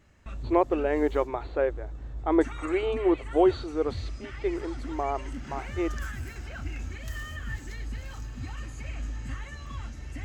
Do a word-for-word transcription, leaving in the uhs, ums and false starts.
It's not the language of my Savior. I'm agreeing with voices that are speaking into my, my head.